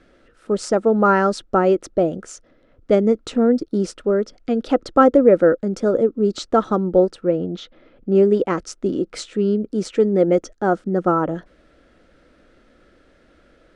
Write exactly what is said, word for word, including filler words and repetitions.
for several miles by its banks. Then it turned eastward and kept by the river until it reached the Humboldt Range, nearly at the extreme eastern limit of Nevada.